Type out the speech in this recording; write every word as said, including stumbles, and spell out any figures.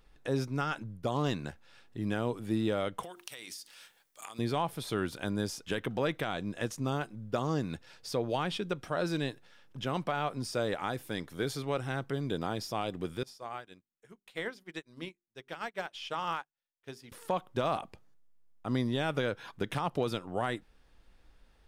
is not done. You know, the uh, court case on these officers and this Jacob Blake guy, it's not done. So why should the president jump out and say, I think this is what happened and I side with this side? And who cares if he didn't meet? The guy got shot because he fucked up. I mean, yeah, the, the cop wasn't right